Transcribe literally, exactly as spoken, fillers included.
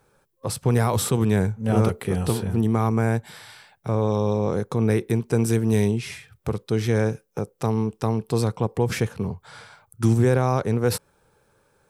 aspoň já osobně, já taky to asi. Vnímáme uh, jako nejintenzivnější, protože tam, tam to zaklaplo všechno. Důvěra, invest